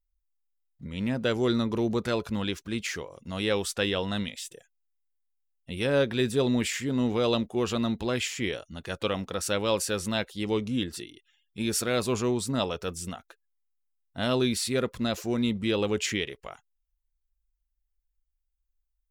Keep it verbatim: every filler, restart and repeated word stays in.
Меня довольно грубо толкнули в плечо, но я устоял на месте. Я оглядел мужчину в алом кожаном плаще, на котором красовался знак его гильдии, и сразу же узнал этот знак. Алый серп на фоне белого черепа.